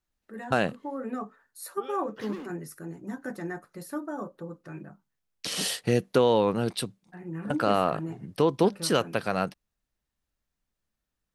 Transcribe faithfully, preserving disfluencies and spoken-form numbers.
ブラックはい。ホールのそばを通ったんですかね。中じゃなくてそばを通ったんだ。えーっと、なんかちょ、あれなんなんか、ですかね。ど、どわけっちだわかんない。ったかな。